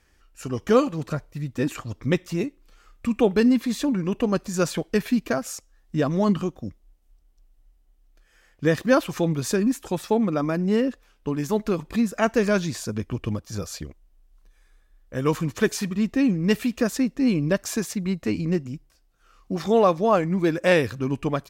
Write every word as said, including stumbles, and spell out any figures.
sur le cœur de votre activité, sur votre métier, tout en bénéficiant d'une automatisation efficace et à moindre coût. L'R P A sous forme de service transforme la manière dont les entreprises interagissent avec l'automatisation. Elle offre une flexibilité, une efficacité et une accessibilité inédites, ouvrant la voie à une nouvelle ère de l'automatisation.